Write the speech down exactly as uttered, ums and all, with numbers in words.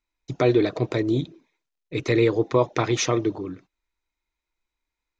Le principal de la compagnie était l'aéroport Paris-Charles de Gaulle.